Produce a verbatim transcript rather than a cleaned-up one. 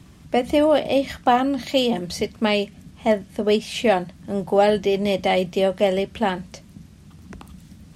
Beth yw eich barn chi am sut mae heddweision yn gweld unedau diogelu plant?